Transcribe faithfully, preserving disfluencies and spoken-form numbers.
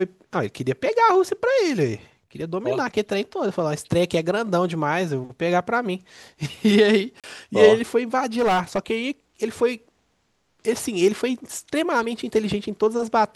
Ah, eu queria pegar a Rússia pra ele, aí. Queria dominar Ó, aquele trem todo. Falar, esse trem aqui é grandão demais, eu vou pegar pra mim. E aí, e aí ó. ele foi invadir lá. Só que aí ele foi, assim, ele foi extremamente inteligente em todas as batalhas.